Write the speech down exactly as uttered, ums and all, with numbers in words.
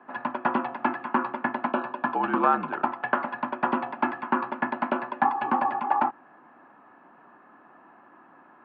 Olander.